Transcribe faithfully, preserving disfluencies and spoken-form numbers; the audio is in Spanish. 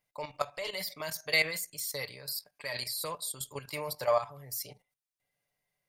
Con papeles más breves y serios, realizó sus últimos trabajos en cine.